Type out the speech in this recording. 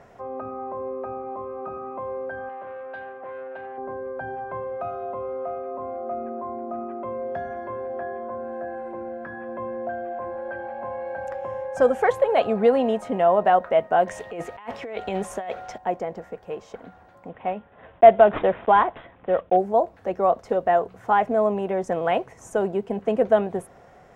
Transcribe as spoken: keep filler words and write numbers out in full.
So the first thing that you really need to know about bed bugs is accurate insect identification, okay? Bed bugs, they're flat, they're oval, they grow up to about five millimeters in length, so you can think of them as